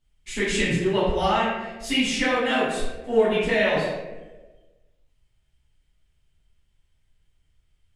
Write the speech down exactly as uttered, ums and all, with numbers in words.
Restrictions do apply. See show notes for details.